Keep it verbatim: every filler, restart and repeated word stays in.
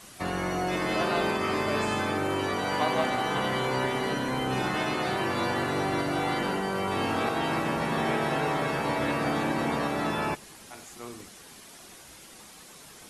And slowly.